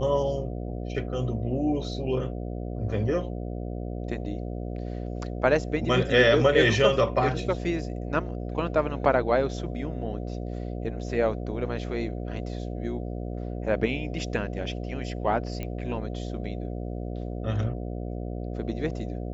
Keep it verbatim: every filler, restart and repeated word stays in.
mão, checando bússola, entendeu? Entendi. Parece bem divertido. É, eu, manejando eu nunca, a parte. Eu nunca fiz. Na, quando eu estava no Paraguai, eu subi um monte. Eu não sei a altura, mas foi. A gente subiu. Era bem distante. Acho que tinha uns quatro, cinco quilômetros subindo. Uhum. Foi bem divertido.